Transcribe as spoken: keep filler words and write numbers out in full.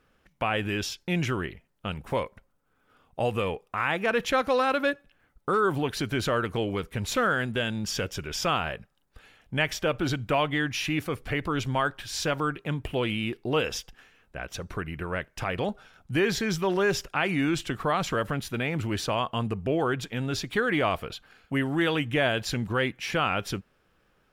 by this injury, unquote. Although I got a chuckle out of it, Irv looks at this article with concern, then sets it aside. Next up is a dog-eared sheaf of papers marked Severed Employee List. That's a pretty direct title. This is the list I used to cross-reference the names we saw on the boards in the security office. We really get some great shots of